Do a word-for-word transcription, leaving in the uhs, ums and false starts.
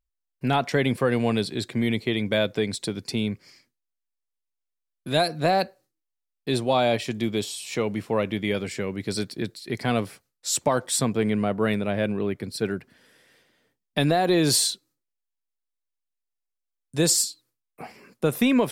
not trading for anyone is, is communicating bad things to the team. That that is why I should do this show before I do the other show, because it it it kind of sparked something in my brain that I hadn't really considered. And that is this the theme of